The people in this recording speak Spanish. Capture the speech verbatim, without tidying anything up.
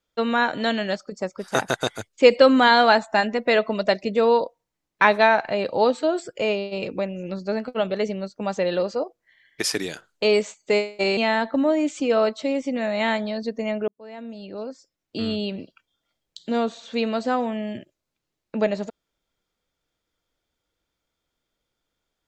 Toma, no, no, no, escucha, escucha. Sí he tomado bastante, pero como tal que yo haga eh, osos, eh, bueno, nosotros en Colombia le decimos como hacer el oso. ¿Qué sería? Este, tenía como dieciocho, diecinueve años, yo tenía un grupo de amigos Mm, y nos fuimos a un, bueno, eso